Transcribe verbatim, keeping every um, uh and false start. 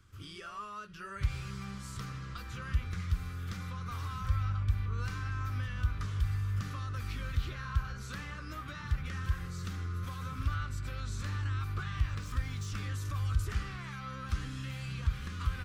Your dreams, a drink for the horror that I'm in, for the good guys and the bad guys, for the monsters that I've been. Three cheers for tyranny.